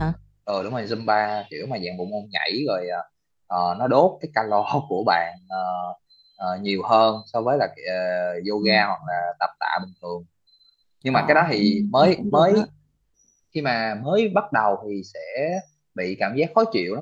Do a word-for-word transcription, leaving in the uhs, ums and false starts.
hả? Ờ đúng rồi, Zumba kiểu mà dạng bộ môn nhảy rồi ờ, ờ, nó đốt cái calo của bạn ờ, ờ, nhiều hơn so với là ờ, Ừ. yoga hoặc là tập tạ bình thường. Nhưng mà cái đó Ờ, thì nghe mới cũng được mới á. khi mà mới bắt đầu thì sẽ bị cảm giác khó chịu lắm.